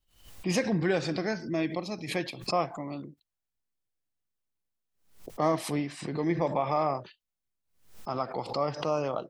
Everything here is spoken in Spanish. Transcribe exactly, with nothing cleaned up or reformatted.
Sí se cumplió, siento que me di por satisfecho, ¿sabes? Con el, ah, fui, fui con mis papás a, a la costa esta de Val-